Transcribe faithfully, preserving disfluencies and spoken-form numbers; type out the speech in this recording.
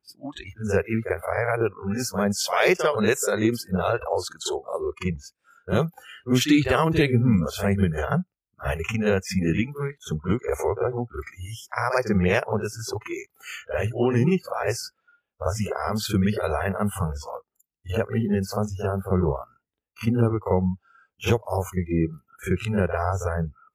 Ute, ich bin seit Ewigkeit verheiratet und ist mein zweiter und letzter Lebensinhalt ausgezogen, also Kind. Ja? Nun stehe ich da und denke, hm, was fange ich mit mir an? Meine Kinder ziehen ihr Ding durch, zum Glück erfolgreich und glücklich. Ich arbeite mehr und es ist okay, da ich ohnehin nicht weiß, was ich abends für mich allein anfangen soll. Ich habe mich in den zwanzig Jahren verloren. Kinder bekommen, Job aufgegeben, für Kinder da sein,